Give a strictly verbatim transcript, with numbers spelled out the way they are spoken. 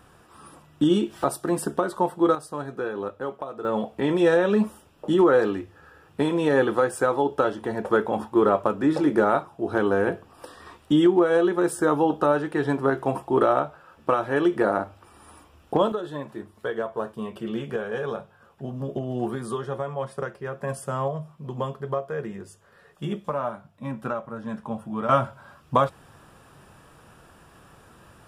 E as principais configurações dela é o padrão N L e o L. N L vai ser a voltagem que a gente vai configurar para desligar o relé. E o L vai ser a voltagem que a gente vai configurar para religar. Quando a gente pegar a plaquinha que liga ela, o, o visor já vai mostrar aqui a tensão do banco de baterias. E para entrar para a gente configurar, basta...